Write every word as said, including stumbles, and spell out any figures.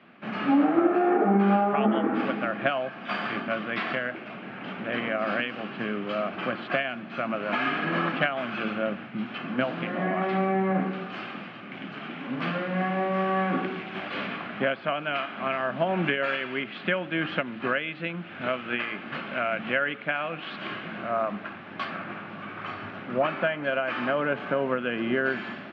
problems with their health because they care, they are able to uh, withstand some of the challenges of milking a lot. Yes, on, the, on our home dairy, we still do some grazing of the uh, dairy cows. Um, one thing that I've noticed over the years